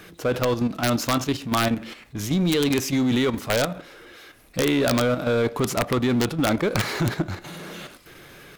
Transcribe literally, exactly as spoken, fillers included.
zweitausendeinundzwanzig mein siebenjähriges Jubiläum feiere. Hey, einmal äh, kurz applaudieren bitte, danke.